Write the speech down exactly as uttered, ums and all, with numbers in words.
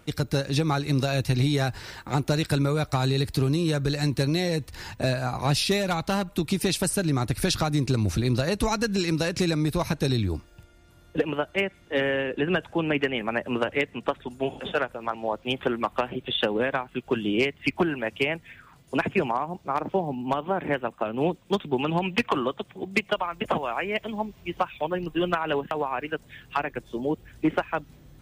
طريقة جمع الإمضاءات هل هي عن طريق المواقع الإلكترونية بالإنترنت آه على الشارع تهبطوا كيفاش؟ فسر لي معناتها كيفاش قاعدين تلموا في الإمضاءات وعدد الإمضاءات اللي لميتوها حتى لليوم. الإمضاءات آه لازم تكون ميدانية، معناها إمضاءات نتصلوا مباشرة مع المواطنين في المقاهي في الشوارع في الكليات في كل مكان ونحكيوا معهم نعرفوهم مظهر هذا القانون، نطلبوا منهم بكل لطف وطبعا بطواعية انهم يصحوا يمضيونا على وسوى عريضة حركة صمود لسحب